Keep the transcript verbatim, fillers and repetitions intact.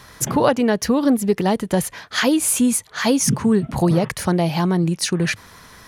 Als Koordinatorin, sie begleitet das High Seas High School Projekt von der Hermann-Lietz-Schule